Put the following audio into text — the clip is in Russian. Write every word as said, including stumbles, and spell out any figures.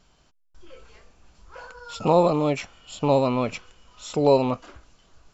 снова ночь снова ночь словно